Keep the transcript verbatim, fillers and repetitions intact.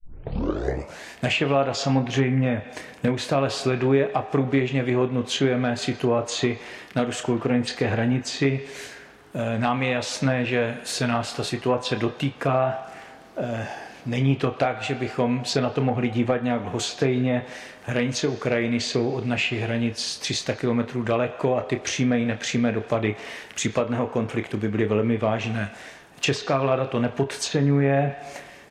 Naše vláda samozřejmě neustále sleduje a průběžně vyhodnocujeme situaci na rusko-ukrajinské hranici. Nám je jasné, že se nás ta situace dotýká. Není to tak, že bychom se na to mohli dívat nějak lhostejně. Hranice Ukrajiny jsou od našich hranic tři sta kilometrů daleko a ty přímé i nepřímé dopady případného konfliktu by byly velmi vážné. Česká vláda to nepodceňuje.